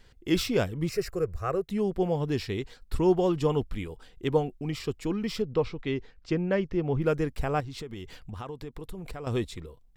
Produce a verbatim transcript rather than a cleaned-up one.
এশিয়ায়, বিশেষ করে ভারতীয় উপমহাদেশে থ্রোবল জনপ্রিয় এবং উনিশশো চল্লিশের দশকে চেন্নাইতে মহিলাদের খেলা হিসেবে ভারতে প্রথম খেলা হয়েছিল।